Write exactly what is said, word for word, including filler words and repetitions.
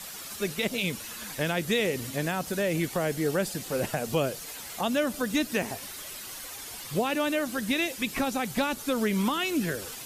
the game. And I did. And now today he'd probably be arrested for that. But I'll never forget that. Why do I never forget it? Because I got the reminder.